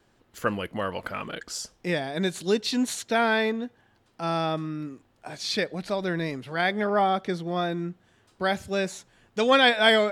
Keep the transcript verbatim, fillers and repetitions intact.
from like Marvel Comics. Yeah, and it's Liechtenstein. Um, uh, shit, what's all their names? Ragnarok is one. Breathless. The one I, I